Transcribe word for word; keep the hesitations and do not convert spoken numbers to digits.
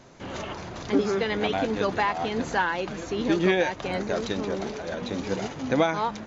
And he's going to make him go back inside. See him go back in. 要进去了，要进去了，对吧？